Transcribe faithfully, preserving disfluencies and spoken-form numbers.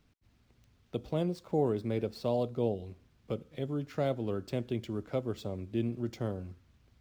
The planet's core is made of solid gold, but every traveler attempting to recover some didn't return.